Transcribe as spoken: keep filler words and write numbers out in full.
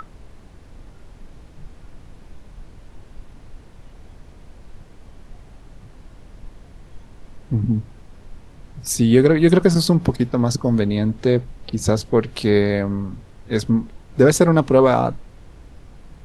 Ujú. Sí, yo creo, yo creo que eso es un poquito más conveniente, quizás porque mm, es, m- debe ser una prueba